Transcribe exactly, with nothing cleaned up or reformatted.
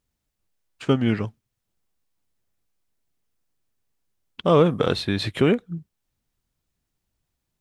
Tu vas mieux, genre. Ah ouais, bah c'est c'est curieux.